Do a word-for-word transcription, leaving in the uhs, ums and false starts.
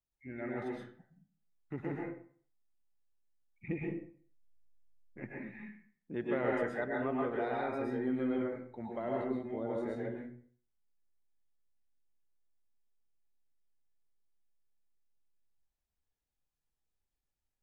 Mm, algo así. Y para sacarle más pedradas, ahí viendo a ver con palos cómo poder hacerle.